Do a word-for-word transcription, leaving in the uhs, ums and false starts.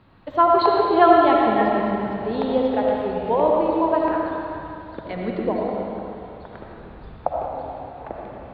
Pessoal costuma se reunir aqui nas noites frias para aquecer um pouco e conversar. É muito bom.